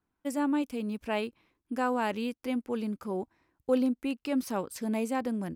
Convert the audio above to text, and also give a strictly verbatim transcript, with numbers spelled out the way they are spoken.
नैरोजा मायथाइनिफ्राय गावारि ट्रेम्प'लिनखौ अलिम्पिक गेम्सआव सोनाय जादोंमोन।